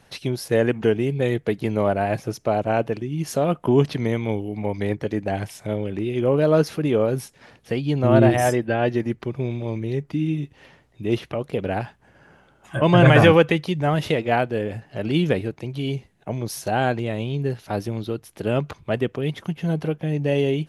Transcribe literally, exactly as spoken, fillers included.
Acho que o cérebro ali, né, pra ignorar essas paradas ali, e só curte mesmo o momento ali da ação ali, é igual Velozes e Furiosos. Você ignora a Isso. realidade ali por um momento e deixa o pau quebrar. Ô, É, é mano, mas eu verdade. vou ter que dar uma chegada ali, velho. Eu tenho que almoçar ali ainda, fazer uns outros trampos, mas depois a gente continua trocando ideia aí.